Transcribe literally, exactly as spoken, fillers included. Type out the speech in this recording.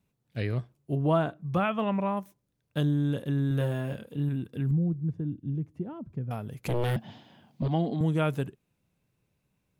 أيوة. وبعض الأمراض المود مثل الاكتئاب كذلك، مو مو قادر